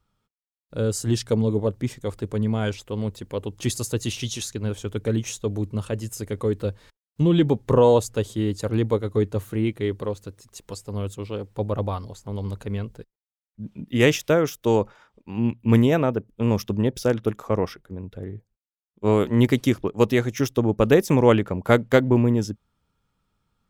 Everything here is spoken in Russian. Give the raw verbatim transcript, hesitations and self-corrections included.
э, слишком много подписчиков, ты понимаешь, что, ну, типа, тут чисто статистически на все это количество будет находиться какой-то, ну, либо просто хейтер, либо какой-то фрик, и просто, типа, становится уже по барабану, в основном на комменты. Я считаю, что мне надо, ну, чтобы мне писали только хорошие комментарии. Никаких... Вот я хочу, чтобы под этим роликом, как, как бы мы ни записали,